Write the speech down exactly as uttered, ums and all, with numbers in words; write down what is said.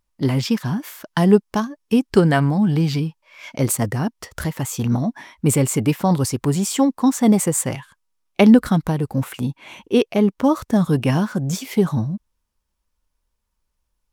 La girafe a le pas étonnamment léger. Elle s'adapte très facilement, mais elle sait défendre ses positions quand c'est nécessaire. Elle ne craint pas le conflit et elle porte un regard différent